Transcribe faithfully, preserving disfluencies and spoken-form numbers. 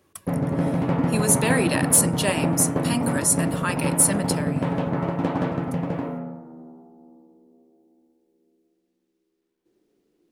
He was buried at Saint James, Pancras and Highgate Cemetery.